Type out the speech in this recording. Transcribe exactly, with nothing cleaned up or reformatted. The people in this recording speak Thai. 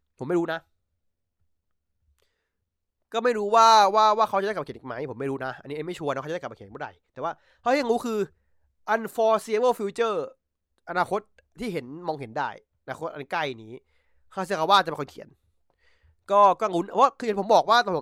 ผมไม่รู้นะก็ไม่รู้ว่าว่าว่าเขาจะได้กลับมาเขียนอีกไหมผมไม่รู้นะอันนี้ไม่ชัวร์นะเขาจะได้กลับมาเขียนเมื่อไหร่แต่ว่าเขายังรู้คือ unforeseeable future อนาคตที่เห็นมองเห็นได้อนาคตอันใกล้นี้คาเซกาวะจะเป็นคนเขียนก็ก็งุ้นว่าคือผมบอกว่าตอน